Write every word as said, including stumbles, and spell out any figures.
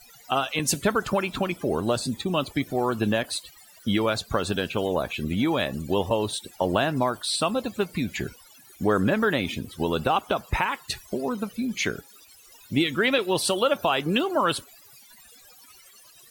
Uh, in September twenty twenty-four, less than two months before the next U S presidential election, the U N will host a landmark Summit of the Future, where member nations will adopt a pact for the future. The agreement will solidify numerous